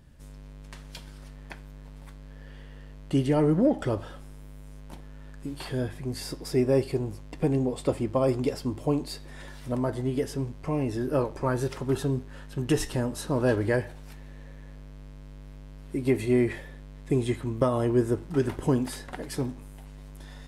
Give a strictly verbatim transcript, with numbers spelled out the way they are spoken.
D J I Reward Club. I think uh, if you can sort of see there, you can, depending on what stuff you buy, you can get some points, and I imagine you get some prizes. Oh, not prizes, probably some some discounts. Oh, there we go. It gives you things you can buy with the with the points. Excellent.